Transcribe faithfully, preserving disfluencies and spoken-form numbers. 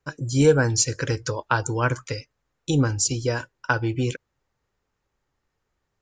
lleva en secreto a Duarte y Mansilla a vivir